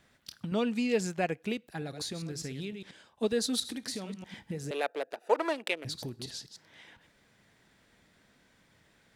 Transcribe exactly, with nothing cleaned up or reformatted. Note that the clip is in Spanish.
No olvides dar clic a la opción de seguir o de suscripción desde la plataforma en que me escuches.